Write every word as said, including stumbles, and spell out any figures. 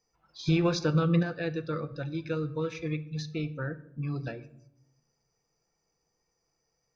He was the nominal editor of the legal Bolshevik newspaper "New Life".